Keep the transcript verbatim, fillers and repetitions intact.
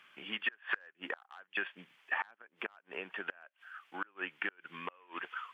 he just said, he, I just haven't gotten into that really good mode